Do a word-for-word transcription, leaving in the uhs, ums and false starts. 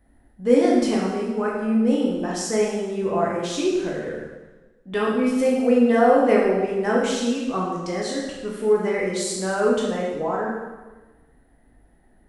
Then tell me what you mean by saying you are a sheep herder. Don't you think we know there will be no sheep on the desert before there is snow to make water?